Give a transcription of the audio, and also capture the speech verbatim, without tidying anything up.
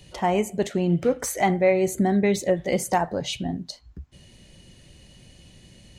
Ties between Brooks and various members of the establishment.